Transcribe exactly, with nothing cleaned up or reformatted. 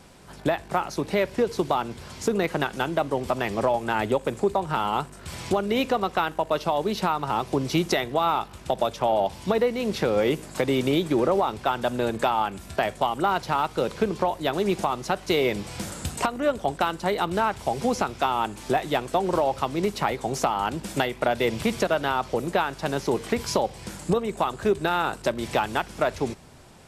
และพระสุเทพเทือกสุบรรณซึ่งในขณะนั้นดำรงตำแหน่งรองนายกเป็นผู้ต้องหาวันนี้กรรมการปปช.วิชามหาคุณชี้แจงว่าปปช.ไม่ได้นิ่งเฉยคดีนี้อยู่ระหว่างการดำเนินการแต่ความล่าช้าเกิดขึ้นเพราะยังไม่มีความชัดเจนทั้งเรื่องของการใช้อำนาจของผู้สั่งการและยังต้องรอคำวินิจฉัยของศาลในประเด็นพิจารณาผลการชันสูตรพลิกศพเมื่อมีความคืบหน้าจะมีการนัดประชุม